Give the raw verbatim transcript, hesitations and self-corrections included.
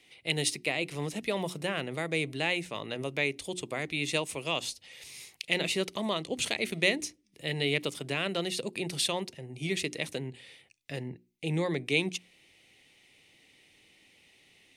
En eens te kijken van wat heb je allemaal gedaan en waar ben je blij van en wat ben je trots op, waar heb je jezelf verrast. En als je dat allemaal aan het opschrijven bent en je hebt dat gedaan, dan is het ook interessant. En hier zit echt een, een enorme game